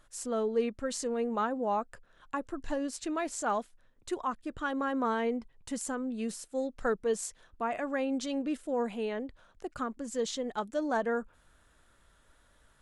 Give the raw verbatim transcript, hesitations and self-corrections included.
Slowly pursuing my walk, I proposed to myself to occupy my mind to some useful purpose by arranging beforehand the composition of the letter